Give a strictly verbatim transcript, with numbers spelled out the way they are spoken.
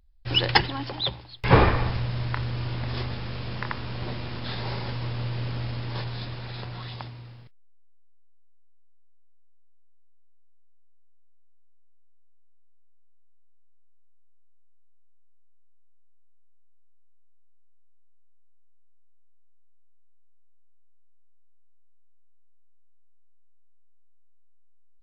对，一毛钱。